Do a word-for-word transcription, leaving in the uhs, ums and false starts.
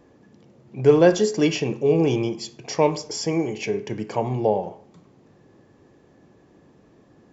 The legislation only needs Trump's signature to become law.